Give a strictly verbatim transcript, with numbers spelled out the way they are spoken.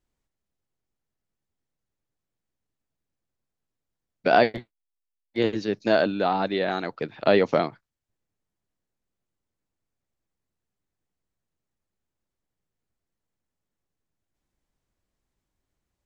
بأجهزة نقل عالية يعني وكده، ايوه فاهم.